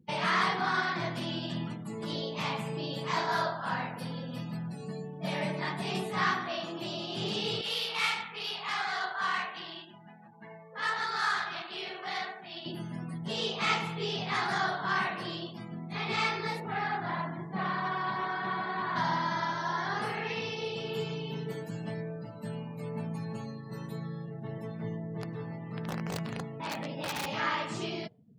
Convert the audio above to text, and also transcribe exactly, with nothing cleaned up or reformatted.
I wanna be E X P L O R E. There is nothing stopping me. E X P L O R E. Come along and you will see. E X P L O R E. An endless world of discovery. Every day I choose.